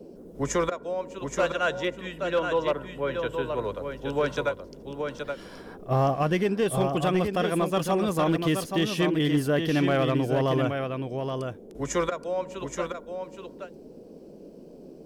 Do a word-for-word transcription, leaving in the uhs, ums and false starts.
Учурда коомчулукта жана жети жүз миллион доллар боюнча сөз болуп атат. Бул боюнча да бул боюнча да А дегенде соңку жаңылыктарга назар салыңыз, аны кесиптешим Элиза Кененбаевадан угуп алалы. Учурда коомчулукта